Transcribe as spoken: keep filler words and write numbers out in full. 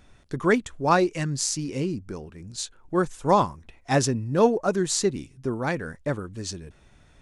The great Y M C A buildings were thronged as in no other city the writer ever visited.